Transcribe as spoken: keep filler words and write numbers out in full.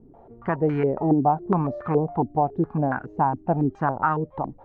kada je u ovakvom sklopu početna sastavnica auto.